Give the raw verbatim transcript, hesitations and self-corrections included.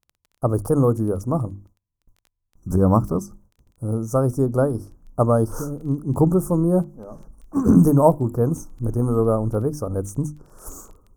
Aber ich kenne Leute, die das machen. Wer macht das? Das sage ich dir gleich. Aber ich, ein Kumpel von mir, ja. den du auch gut kennst, mit dem wir sogar unterwegs waren letztens,